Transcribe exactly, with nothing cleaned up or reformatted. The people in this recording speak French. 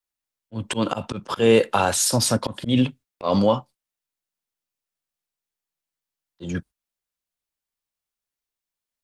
On tourne à peu près à cent cinquante mille par mois. Et du